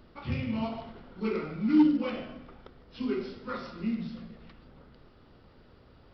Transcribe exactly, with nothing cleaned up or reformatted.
I came up with a new way to express music.